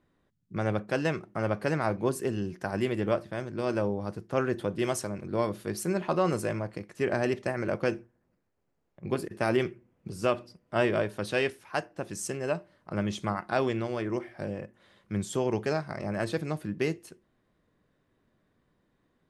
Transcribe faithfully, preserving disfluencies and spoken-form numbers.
ما انا بتكلم انا بتكلم على الجزء التعليمي دلوقتي، فاهم؟ اللي هو لو هتضطر توديه مثلا اللي هو في سن الحضانة زي ما ك- كتير اهالي بتعمل او كده. جزء التعليم بالظبط، ايوه ايوه. فشايف حتى في السن ده انا مش مع قوي ان هو يروح آه، من صغره كده. يعني انا شايف ان هو في البيت.